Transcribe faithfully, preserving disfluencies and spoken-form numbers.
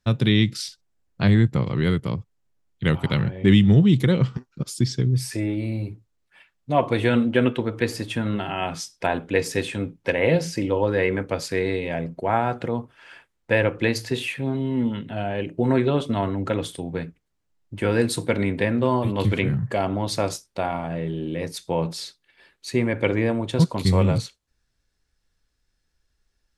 Matrix. Hay de todo, había de todo. Creo que también. De Ay, B-Movie, creo. No estoy seguro. sí. No, pues yo, yo no tuve PlayStation hasta el PlayStation tres y luego de ahí me pasé al cuatro, pero PlayStation, ah, el uno y dos no, nunca los tuve. Yo del Super Nintendo Ay, nos qué feo. brincamos hasta el Xbox. Sí, me perdí de muchas Ok. consolas.